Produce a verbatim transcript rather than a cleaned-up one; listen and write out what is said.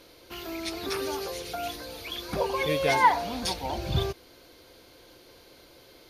ゆうちゃん。どこ？